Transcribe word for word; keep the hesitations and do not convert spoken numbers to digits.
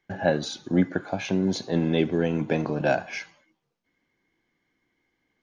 has repercussions in neighbouring Bangladesh.